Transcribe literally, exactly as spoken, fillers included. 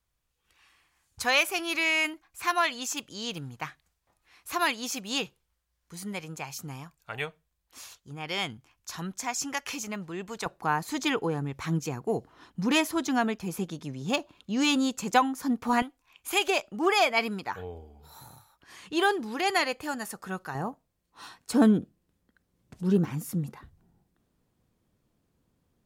저의 생일은 삼월 이십이일입니다. 삼월 이십이일 무슨 날인지 아시나요? 아니요. 이날은 점차 심각해지는 물 부족과 수질 오염을 방지하고 물의 소중함을 되새기기 위해 유엔이 제정 선포한 세계 물의 날입니다. 오. 이런 물의 날에 태어나서 그럴까요? 전 물이 많습니다.